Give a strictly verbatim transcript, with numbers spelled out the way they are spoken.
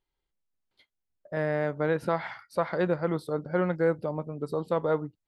آه بلاش. صح صح، ايه ده، حلو السؤال ده، حلو انك جاوبته. عامة ده سؤال صعب قوي.